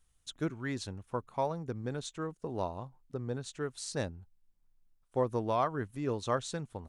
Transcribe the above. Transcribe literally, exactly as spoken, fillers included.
It's good reason for calling the minister of the law the minister of sin, for the law reveals our sinfulness.